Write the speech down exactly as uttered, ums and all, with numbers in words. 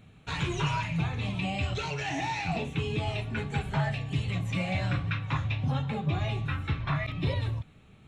Burn in hell. Go to hell. Pussy ass niggas ought to eat and tell. Pump the brakes.